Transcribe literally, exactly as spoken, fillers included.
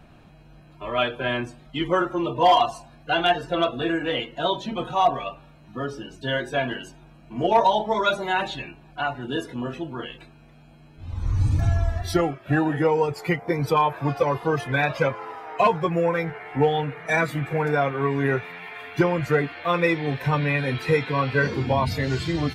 Alright fans, you've heard it from the boss. That match is coming up later today. El Chupacabra versus Derek Sanders. More All-Pro Wrestling action after this commercial break. So here we go. Let's kick things off with our first matchup of the morning. Rolling, as we pointed out earlier, Dylan Drake unable to come in and take on Derek the Boss Sanders. He was